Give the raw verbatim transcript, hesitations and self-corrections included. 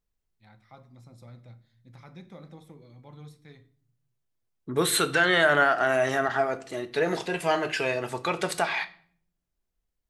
يعني تحدد مثلا سؤال، انت انت حددت ولا انت بس برضه لسه ايه؟ بص صدقني انا انا يعني انا حابب يعني الطريقه مختلفه عنك شويه. انا فكرت افتح